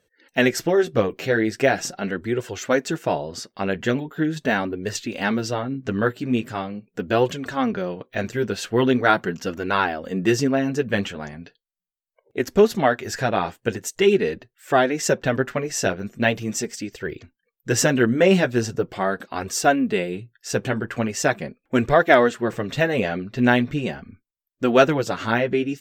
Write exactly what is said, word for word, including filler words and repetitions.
An explorer's boat carries guests under beautiful Schweitzer Falls on a jungle cruise down the misty Amazon, the murky Mekong, the Belgian Congo, and through the swirling rapids of the Nile in Disneyland's Adventureland. Its postmark is cut off, but it's dated Friday, September twenty-seventh, nineteen sixty-three. The sender may have visited the park on Sunday, September twenty-second, when park hours were from ten a.m. to nine p.m. The weather was a high of eighty-three.